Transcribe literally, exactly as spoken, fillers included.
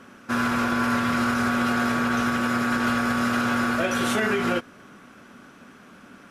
That's assuming that